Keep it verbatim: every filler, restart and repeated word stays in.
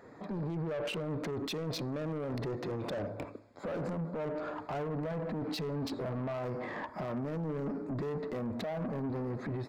to give you option to change manual dating type. For example, I would like to change uh, my uh, manual date and time, and then if you